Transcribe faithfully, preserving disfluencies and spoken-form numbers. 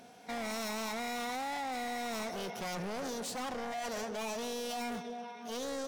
أولئك هم شر البرية إن